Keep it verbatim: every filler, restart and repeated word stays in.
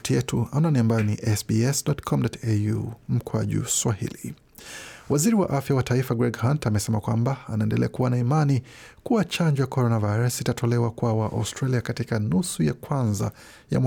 yetu anwani ambayo ni s b s dot com dot a u mkwaju Swahili. Waziri wa afya wa taifa Greg Hunt amesema kwamba anaendelea kuwa na imani kuwa chanjo ya coronavirus itatolewa kwa wa Australia katika nusu ya kwanza ya